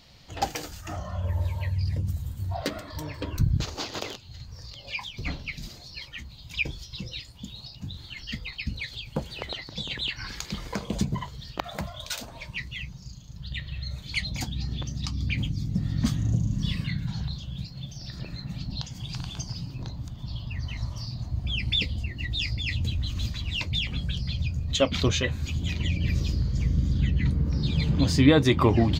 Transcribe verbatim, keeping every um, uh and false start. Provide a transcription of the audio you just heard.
Čaptoše. Asi viac je kohúť.